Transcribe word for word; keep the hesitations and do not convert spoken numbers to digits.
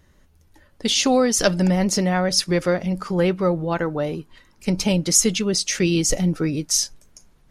The shores of the Manzanares River and Culebra Waterway contain deciduous trees and reeds.